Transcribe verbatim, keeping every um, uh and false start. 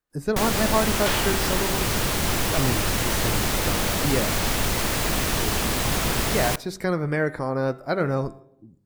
Is it on Ed Hardy got shirt solo? I mean, it's the same stuff. Yeah. Yeah, it's just kind of Americana. I don't know.